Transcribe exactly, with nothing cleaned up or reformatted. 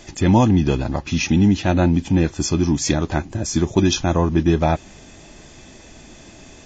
احتمال میدادن و پیش بینی میکردن میتونه اقتصاد روسیه رو تحت تاثیر خودش قرار بده و